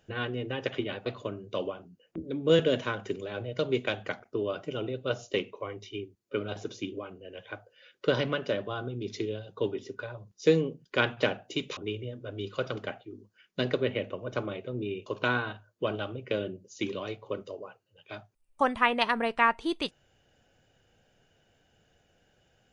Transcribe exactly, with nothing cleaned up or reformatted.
หน้าเนี่ยน่าจะขยายไปคนต่อวันเมื่อเดินทางถึงแล้วเนี่ยต้องมีการกักตัวที่เราเรียกว่า state quarantine เป็นเวลาสิบสี่วันนะครับเพื่อให้มั่นใจว่าไม่มีเชื้อโควิด สิบเก้า ซึ่งการจัดที่ผับนี้เนี่ยมันมีข้อจำกัดอยู่นั่นก็เป็นเหตุผลว่าทำไมต้องมีโควต้าวันละไม่เกินสี่ร้อยคนต่อวันนะครับคนไทยในอเมริกาที่ติด